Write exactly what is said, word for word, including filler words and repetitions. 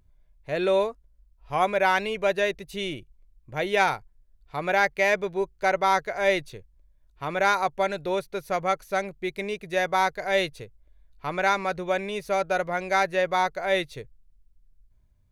Hello, हम रानी बजैत छी, भैया, हमरा कैब बुक करबाक अछि, हमरा अपन दोस्तसभक सङ्ग पिकनिक जयबाक अछि, हमरा मधुबनीसँ दरभङ्गा जयबाक अछि।